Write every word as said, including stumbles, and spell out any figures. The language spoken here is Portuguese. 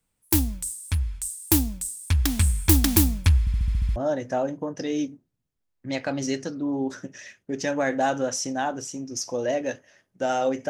Mano, e tal, eu encontrei minha camiseta do... Eu tinha guardado assinado, assim, dos colegas da oitava